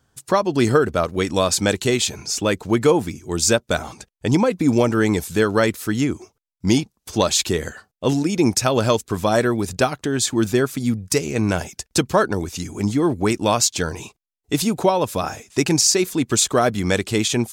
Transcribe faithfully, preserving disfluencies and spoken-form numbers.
You've probably heard about weight loss medications like Wegovy or Zepbound, and you might be wondering if they're right for you. Meet PlushCare, a leading telehealth provider with doctors who are there for you day and night to partner with you in your weight loss journey. If you qualify, they can safely prescribe you medication